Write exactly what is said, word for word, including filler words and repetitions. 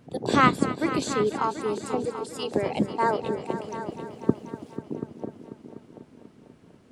The pass ricocheted off the intended receiver and fell in the ground.